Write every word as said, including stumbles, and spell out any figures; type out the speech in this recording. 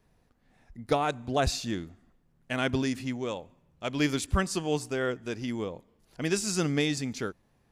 God bless you. And I believe he will. I believe there's principles there that he will. I mean, this is an amazing church.